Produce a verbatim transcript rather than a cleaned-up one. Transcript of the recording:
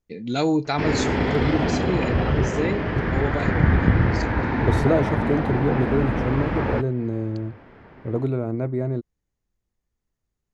لو اتعمل انترفيو مثالي هيبقى عامل ازاي، هو بقى هيبقى عامل بالظبط. بس لا، شفت انترفيو قبل كده لهشام ماجد، قال ان الرجل العناب يعني